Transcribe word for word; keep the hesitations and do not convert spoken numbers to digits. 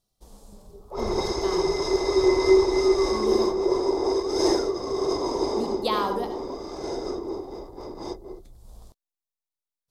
หยุดยาวด้วย